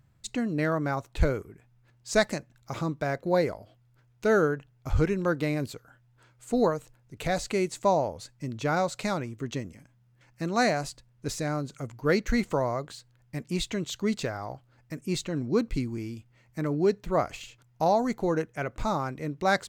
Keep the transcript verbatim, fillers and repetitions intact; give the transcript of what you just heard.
eastern narrow-mouthed toad. Second, a humpback whale. Third, a hooded merganser. Fourth, the Cascades Falls in Giles County, Virginia. And last, the sounds of gray tree frogs, an eastern screech owl, an eastern wood pewee, and a wood thrush, all recorded at a pond in Blacksburg.